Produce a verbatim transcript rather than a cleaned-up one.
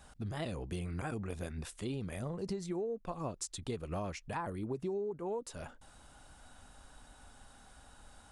The male being nobler than the female, it is your part to give a large dowry with your daughter.